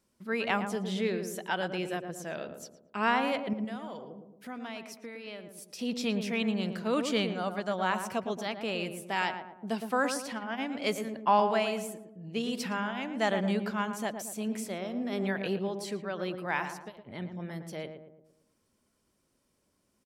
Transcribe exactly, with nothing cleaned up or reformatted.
every ounce of juice out of these episodes. I know from my experience teaching, training, and coaching over the last couple decades that the first time isn't always the time that a new concept sinks in and you're able to really grasp it and implement it